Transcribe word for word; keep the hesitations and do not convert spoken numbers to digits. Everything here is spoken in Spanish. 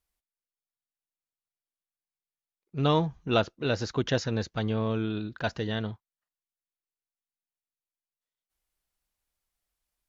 No, las, las escuchas en español castellano.